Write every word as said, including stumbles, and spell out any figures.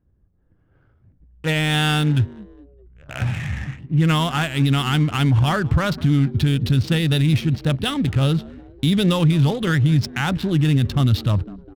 And, uh, you know, I, you know, I'm, I'm hard pressed to, to, to say that he should step down because even though he's older, he's absolutely getting a ton of stuff done.